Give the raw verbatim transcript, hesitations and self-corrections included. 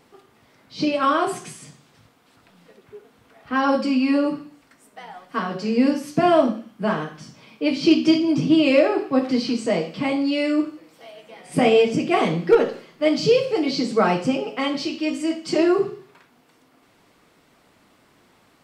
She asks, how do you spell? How do you spell that? If she didn't hear, what does she say? Can you say it again? Say it again. Good. Then she finishes writing and she gives it to